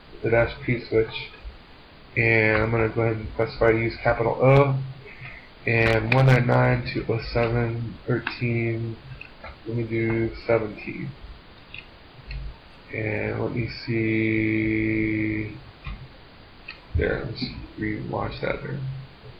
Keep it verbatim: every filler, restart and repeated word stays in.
the dash P switch, and I'm going to go ahead and specify to use capital O, and one ninety-nine dot two oh seven dot thirteen, let me do seventeen, and let me see, there, let's rewatch that there.